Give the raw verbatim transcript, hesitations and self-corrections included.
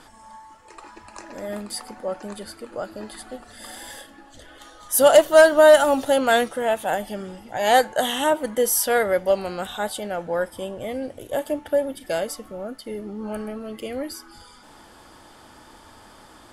And just keep walking, just keep walking, just keep. So if I um play Minecraft, I can I have this server, but my Mahachi not working, and I can play with you guys if you want to. One on one gamers.